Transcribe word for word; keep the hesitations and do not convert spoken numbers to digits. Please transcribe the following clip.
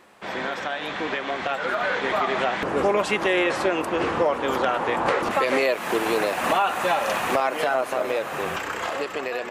Din asta include montatul de echilibrat. Folosite sunt în corde uzate. Pe miercuri vine. Marțeara. Marțeara sau miercuri. Depinde de